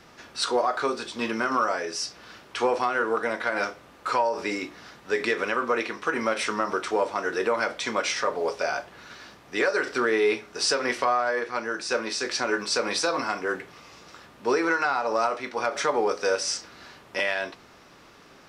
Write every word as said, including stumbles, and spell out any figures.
squat codes that you need to memorize. twelve hundred we're going to kind of call the the given. Everybody can pretty much remember twelve hundred. They don't have too much trouble with that. The other three, the seventy-five hundred, seventy-six hundred, and seventy-seven hundred, believe it or not, a lot of people have trouble with this, and